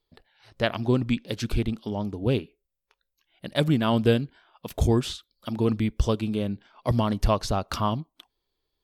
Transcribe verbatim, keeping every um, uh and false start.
that I'm going to be educating along the way. And every now and then, of course, I'm going to be plugging in Armani Talks dot com,